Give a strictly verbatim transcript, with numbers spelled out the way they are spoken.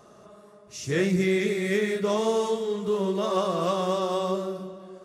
şehit oldular.